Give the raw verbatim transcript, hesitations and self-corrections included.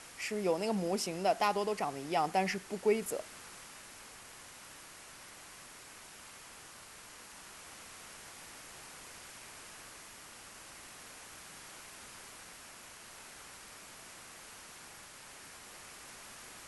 是有那个模型的，大多都长得一样，但是不规则。